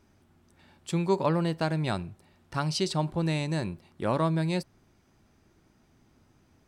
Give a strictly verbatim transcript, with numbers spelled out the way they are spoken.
중국 언론에 따르면 당시 점포 내에는 여러 명의